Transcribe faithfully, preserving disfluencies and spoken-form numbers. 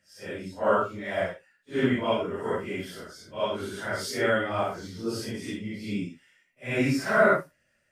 and he's barking at Jimmy Butler before the game starts. And Butler's just kind of staring off as he's listening to U T. And he's kind of